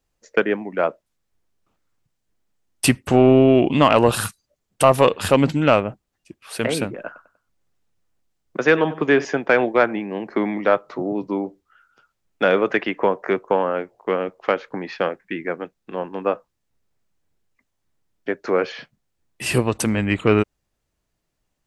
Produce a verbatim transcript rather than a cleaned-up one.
estaria molhado. Tipo, não, ela estava realmente molhada. Tipo, cem por cento. Eia. Mas eu não me poder sentar em lugar nenhum, que eu ia molhar tudo. Não, eu vou ter que ir com a que, com a, com a, que faz comissão, a que pica, mano. Não, não dá. O que é que tu achas? Eu vou também dizer coisa.